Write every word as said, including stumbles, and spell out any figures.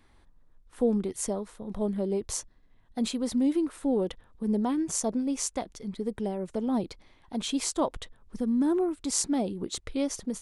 formed itself upon her lips, and she was moving forward when the man suddenly stepped into the glare of the light, and she stopped with a murmur of dismay which pierced Mister